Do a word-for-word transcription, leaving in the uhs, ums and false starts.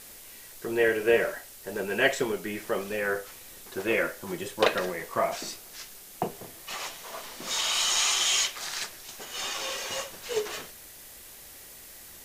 from there to there. And then the next one would be from there to there. And we just work our way across.